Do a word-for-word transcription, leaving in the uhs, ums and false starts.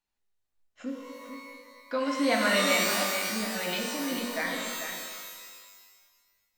¿Cómo se llama de verdad? La Venecia americana.